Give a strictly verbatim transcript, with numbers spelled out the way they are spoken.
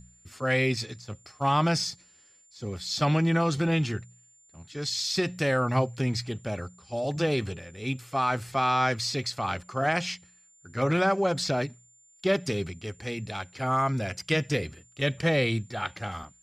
phrase. It's a promise. So if someone you know has been injured, don't just sit there and hope things get better. Call David at eight five five, six five, crash or go to that website, get david get paid dot com. That's get david get paid dot com.